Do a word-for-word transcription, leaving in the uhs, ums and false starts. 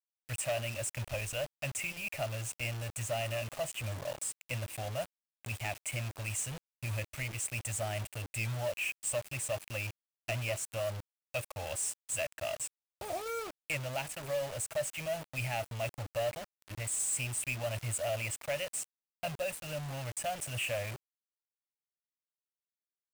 returning as composer, and two newcomers in the designer and costumer roles. In the former, we have Tim Gleason, who had previously designed for Doomwatch, Softly Softly, and Yes Don, of course, Z-Cars. In the latter role as costumer, we have Michael Birdle. This seems to be one of his earliest credits, and both of them will return to the show